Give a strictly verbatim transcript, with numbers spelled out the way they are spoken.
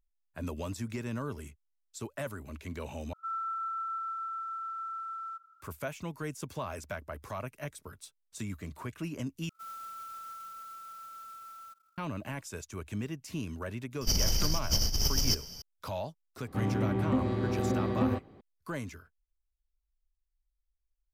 and the ones who get in early so everyone can go home. Professional-grade supplies backed by product experts, so you can quickly and easily count on access to a committed team ready to go the extra mile for you. Call, click Grainger dot com, or just stop by. Grainger,